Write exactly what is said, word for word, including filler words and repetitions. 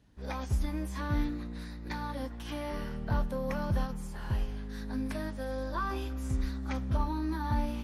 Lost in time, not a care about the world outside, under the lights, up all night.